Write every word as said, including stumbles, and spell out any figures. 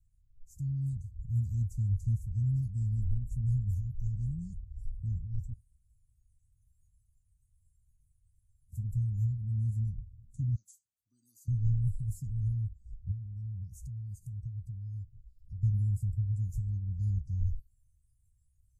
Starlink and A T and T for internet. They only work from here and have to have internet. We have all three. As you can tell, we haven't been using it too much. Brady's over here. I'll sit right here while we're there, but Starlink's kind of packed away. I've been doing some projects earlier today with the